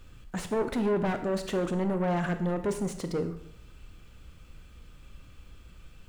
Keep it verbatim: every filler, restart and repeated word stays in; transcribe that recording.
I spoke to you about those children in a way I had no business to do.